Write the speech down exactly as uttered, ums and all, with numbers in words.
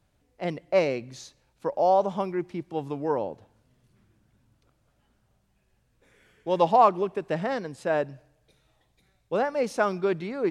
and eggs for all the hungry people of the world. Well, the hog looked at the hen and said, well, that may sound good to you.